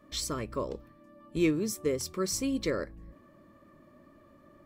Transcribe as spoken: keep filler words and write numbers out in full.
cycle. Use this procedure.